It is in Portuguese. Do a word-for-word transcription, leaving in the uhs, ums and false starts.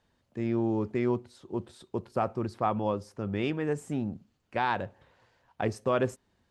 Tem, o, tem outros, outros, outros atores famosos também, mas assim, cara, a história